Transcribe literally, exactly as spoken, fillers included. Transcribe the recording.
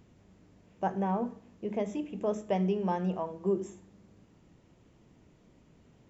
but now you can see people spending money on goods